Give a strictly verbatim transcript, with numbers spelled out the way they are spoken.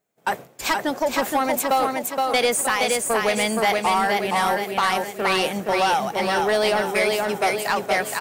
a technical, a technical performance, performance boat, boat that is sized that is for women for that women are, that you know, five three and below, and there really are very few boats out there